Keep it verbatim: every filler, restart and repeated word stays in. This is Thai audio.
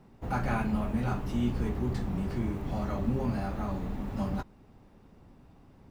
อาการนอนไม่หลับที่เคยพูดถึงนี้คือพอเราง่วงแล้วเรานอนหลับ